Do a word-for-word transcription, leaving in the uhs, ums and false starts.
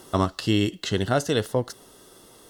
כי כשנכנסתי לפוקס,